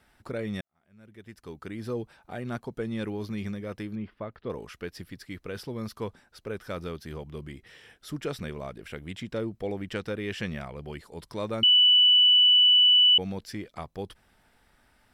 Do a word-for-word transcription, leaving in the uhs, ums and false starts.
Ukrajine energetickou krízou aj nakopenie rôznych negatívnych faktorov špecifických pre Slovensko z predchádzajúcich období. Súčasnej vláde však vyčítajú polovičaté riešenia alebo ich odkladanie pomoci a podpory